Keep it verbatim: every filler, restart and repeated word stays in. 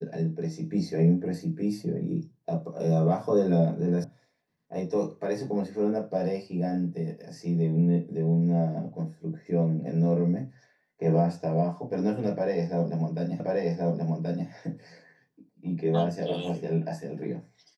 al precipicio. Hay un precipicio y a, abajo de la... De la hay todo, parece como si fuera una pared gigante, así de, un, de una construcción enorme que va hasta abajo, pero no es una pared, es la, la montaña, la pared es la, la montaña, y que va hacia abajo, hacia el, hacia el río.